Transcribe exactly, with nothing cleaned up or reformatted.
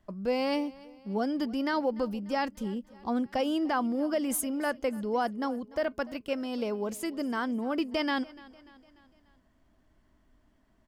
ಅಬ್ಬೇ! ಒಂದ್ ದಿನ ಒಬ್ಬ ವಿದ್ಯಾರ್ಥಿ ಅವ್ನ್ ಕೈಯಿಂದ ಮೂಗಲಿ ಸಿಂಬ್ಳ ತೆಗ್ದು ಅದ್ನ ಉತ್ತರ ಪತ್ರಿಕೆ ಮೇಲೆ ಒರ್ಸಿದ್ದನ್ನ ನೋಡಿದ್ದೆ ನಾನು.